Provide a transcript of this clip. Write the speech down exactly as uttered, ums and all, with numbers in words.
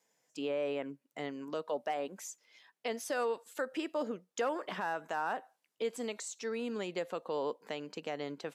D A and, and local banks. And so for people who don't have that, it's an extremely difficult thing to get into